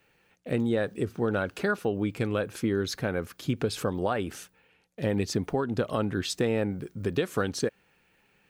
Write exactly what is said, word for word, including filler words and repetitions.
And yet, if we're not careful, we can let fears kind of keep us from life. And it's important to understand the difference.